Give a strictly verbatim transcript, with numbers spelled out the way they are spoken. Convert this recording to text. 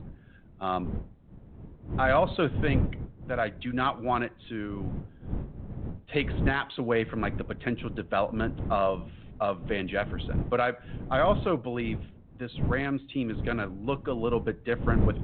Um, I also think that I do not want it to take snaps away from like the potential development of of Van Jefferson. But I I also believe this Rams team is going to look a little bit different with